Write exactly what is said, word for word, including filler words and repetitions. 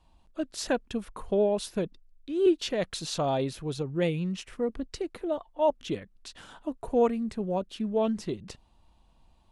except, of course, that each exercise was arranged for a particular object according to what you wanted.